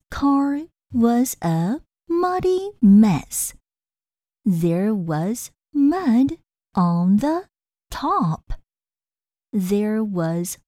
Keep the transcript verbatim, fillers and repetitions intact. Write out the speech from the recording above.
car was a muddy mess. There was mud on the top. There was